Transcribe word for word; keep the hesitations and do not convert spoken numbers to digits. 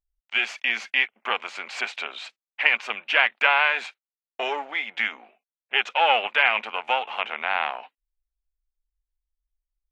This is it, brothers and sisters. Handsome Jack dies, or we do. It's all down to the Vault Hunter now.